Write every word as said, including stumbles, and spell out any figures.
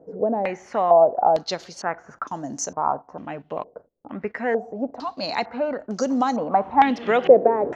when I saw uh, Jeffrey Sachs's comments about uh, my book, um, because he taught me. I paid good money. My parents broke their backs